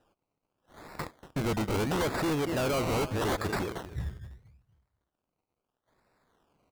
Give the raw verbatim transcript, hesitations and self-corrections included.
Über die Gründe dafür wird leider selten diskutiert.